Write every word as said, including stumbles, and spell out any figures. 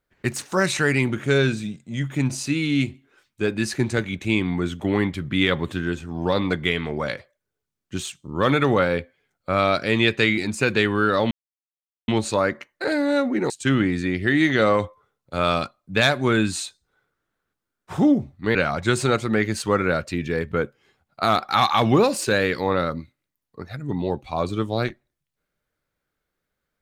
It's frustrating because you can see that this Kentucky team was going to be able to just run the game away, just run it away. Uh, and yet they instead they were almost like, eh, we know it's too easy. Here you go. Uh, that was, whew, made it out just enough to make it sweat it out, T J. But uh, I, I will say on a on kind of a more positive light,